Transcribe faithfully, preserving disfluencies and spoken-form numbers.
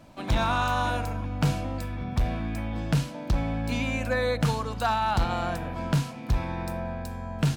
Soñar y recordar